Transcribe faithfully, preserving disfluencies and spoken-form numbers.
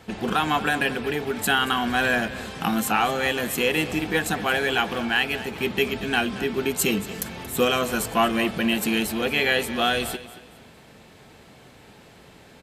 குர்ரா மாப்பிள்ளைன்னு ரெண்டு பிடி பிடிச்சான். ஆனால் அவன் மேலே அவன் சாகவே இல்லை. சரி திருப்பி அடிச்சா படவே இல்லை. அப்புறம் மேகத்தை கிட்ட கிட்டுன்னு அழுத்தி பிடிச்சி சோலோ வர்சஸ் ஸ்குவாட் வைப் பண்ணியாச்சு கைஸ். ஓகே கைஸ், பாய்.